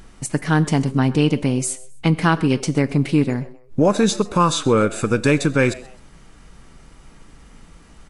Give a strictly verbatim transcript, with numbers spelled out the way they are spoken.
the content of my database, and copy it to their computer. What is the password for the database?